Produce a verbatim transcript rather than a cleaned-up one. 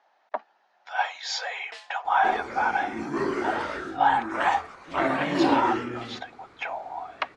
They seem to laugh at him. That rat is harvesting with joy.